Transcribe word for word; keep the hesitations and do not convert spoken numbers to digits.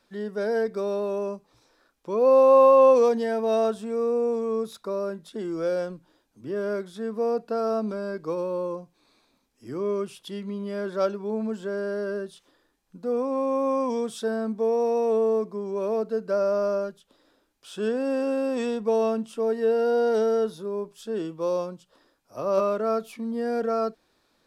ponieważ już skończyłem bieg żywota mego. Już Ci mi nie żal umrzeć, duszę Bogu oddać. Przybądź, o Jezu, przybądź, a racz mnie rad.